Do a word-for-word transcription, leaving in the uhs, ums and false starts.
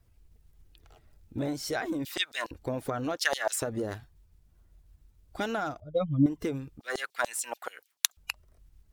Manhyia ahemfi bɛn kɔmfoano kyɛ ayaresabea. Kwan a ɔda hɔn ntam bɛyɛ kwan sen kor.